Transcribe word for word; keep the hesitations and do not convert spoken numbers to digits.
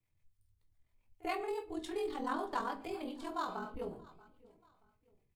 તેમણે પૂંછડી હલાવતા તેણે જવાબ આપ્યો.